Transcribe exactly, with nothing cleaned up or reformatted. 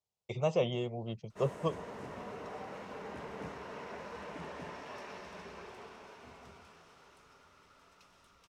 देखना चाहिए ये मूवी फिर तो।